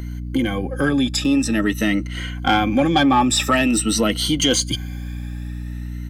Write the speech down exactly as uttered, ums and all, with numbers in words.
you know, early teens and everything, um, one of my mom's friends was like, he just